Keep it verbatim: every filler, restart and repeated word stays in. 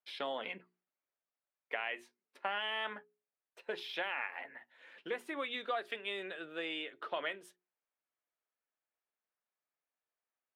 shine. Guys, time to shine. Let's see what you guys think in the comments.